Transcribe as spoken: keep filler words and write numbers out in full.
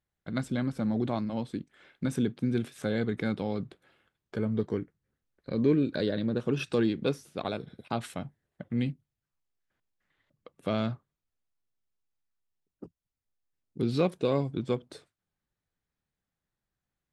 الناس اللي هي مثلا موجودة على النواصي، الناس اللي بتنزل في السيابر كده تقعد، الكلام ده كله. دول يعني ما دخلوش الطريق بس على الحافة، فاهمني؟ ف بالظبط اه بالظبط.